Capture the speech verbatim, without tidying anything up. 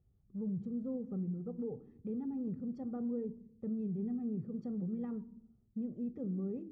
Vùng Trung Du và miền núi Bắc Bộ đến năm hai nghìn không trăm ba mươi, tầm nhìn đến năm hai nghìn không trăm bốn mươi lăm. Những ý tưởng mới